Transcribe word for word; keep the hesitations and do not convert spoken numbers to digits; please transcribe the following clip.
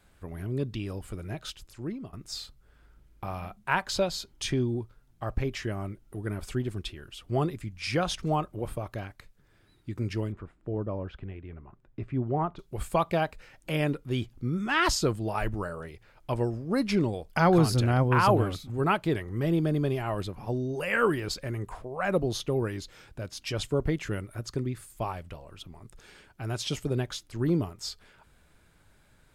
We're having a deal for the next three months. Uh, access to our Patreon. We're going to have three different tiers. One, if you just want Wafukak, you can join for four dollars Canadian a month. If you want Wafukak and the massive library of original hours content, and hours, hours, and hours, we're not kidding, many, many, many hours of hilarious and incredible stories, that's just for a Patreon. That's going to be five dollars a month. And that's just for the next three months.